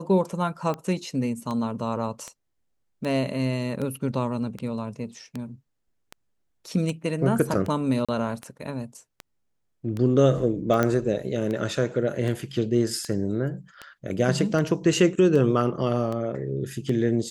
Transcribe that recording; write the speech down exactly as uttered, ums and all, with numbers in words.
ortadan kalktığı için de insanlar daha rahat ve e, özgür davranabiliyorlar diye düşünüyorum. Kimliklerinden Hakikaten. saklanmıyorlar artık. Evet. Bunda bence de yani aşağı yukarı en fikirdeyiz seninle. Ya Hı hı. gerçekten çok teşekkür ederim ben aa, fikirlerin